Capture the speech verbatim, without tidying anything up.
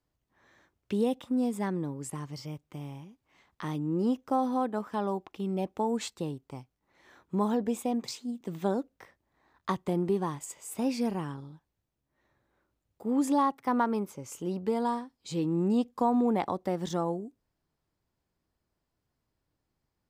Pěkně za mnou zavřete a nikoho do chaloupky nepouštějte. Mohl by sem přijít vlk a ten by vás sežral. Kůzlátka mamince slíbila, že nikomu neotevřou